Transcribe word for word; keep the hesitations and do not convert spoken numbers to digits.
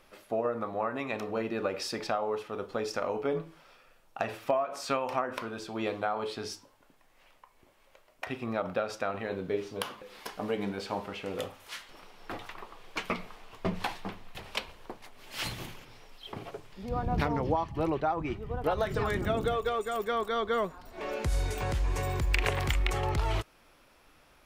four in the morning and waited like six hours for the place to open. I fought so hard for this Wii, and now it's just picking up dust down here in the basement. I'm bringing this home for sure though. Time to walk little doggy. Red light to win. Go, go, go, go, go, go, go.